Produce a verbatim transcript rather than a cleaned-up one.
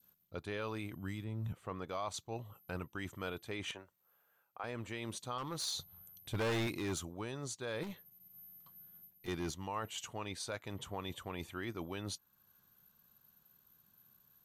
A daily reading from the Gospel and a brief meditation. I am James Thomas. Today is Wednesday. It is March twenty-second, twenty twenty-three. The Wednesday.